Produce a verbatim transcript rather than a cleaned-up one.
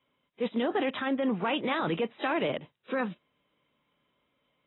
There's no better time than right now to get started. For a